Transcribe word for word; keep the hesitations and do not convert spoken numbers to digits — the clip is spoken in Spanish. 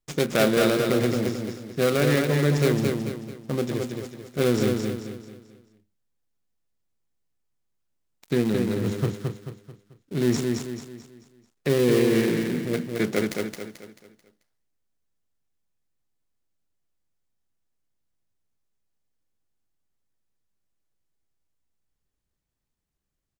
¿Qué tal? Ya hablar con Jesús. Ya hablaría con Belcebú. No me triste. Pero sí, sí. Sí, no, no, no. Listo. Eh... Ahorita, ahorita, ahorita, ahorita, ahorita.